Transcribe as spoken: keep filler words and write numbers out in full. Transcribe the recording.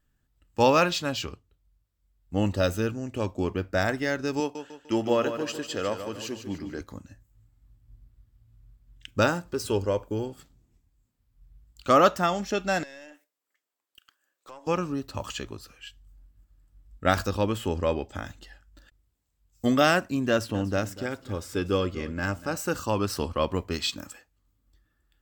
باورش نشد. منتظر مون تا گربه برگرده و دوباره پشت چراغ خودشو گلوله کنه. بعد به سهراب گفت کارات تموم شد ننه؟ گاوا رو روی تاقچه گذاشت. رخت خواب سهراب رو پهن کرد. اونقدر این دست و اون دست کرد تا صدای نفس خواب سهراب رو بشنوه.